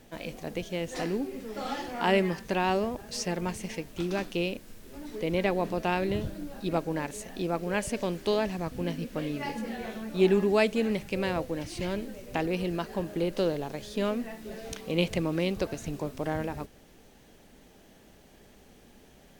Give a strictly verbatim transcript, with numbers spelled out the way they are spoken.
La estrategia de salud ha demostrado ser más efectiva que tener agua potable y vacunarse, y vacunarse con todas las vacunas disponibles. Y el Uruguay tiene un esquema de vacunación tal vez el más completo de la región en este momento que se incorporaron las vacunas.